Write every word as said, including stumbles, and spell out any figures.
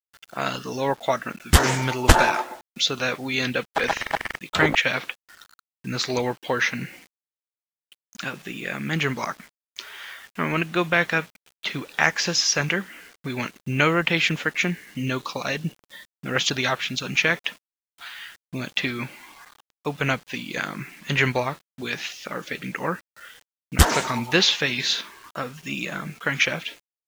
uh, the lower quadrant, the very middle of that, so that we end up with the crankshaft in this lower portion of the um, engine block. Now I want to go back up to axis center. We want no rotation friction, no collide, the rest of the options unchecked. We want to open up the um, engine block with our fading door. I'm going to click on this face of the um, crankshaft.